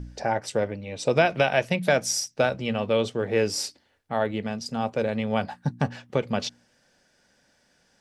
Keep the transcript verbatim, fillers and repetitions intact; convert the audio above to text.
tax revenue. So that, that I think that's that, you know, those were his arguments, not that anyone put much